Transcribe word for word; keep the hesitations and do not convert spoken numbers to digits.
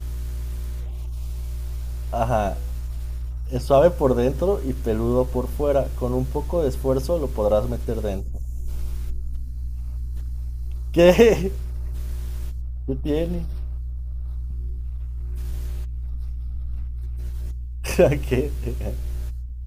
Ajá, es suave por dentro y peludo por fuera. Con un poco de esfuerzo lo podrás meter dentro. ¿Qué? ¿Qué tiene? ¿Qué?